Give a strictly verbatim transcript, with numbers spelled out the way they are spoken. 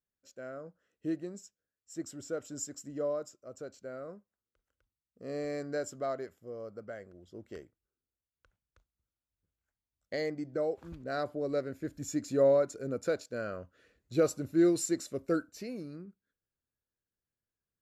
touchdown. Higgins, six receptions, sixty yards, a touchdown. And that's about it for the Bengals. Okay. Andy Dalton, nine for eleven, fifty-six yards and a touchdown. Justin Fields, six for thirteen.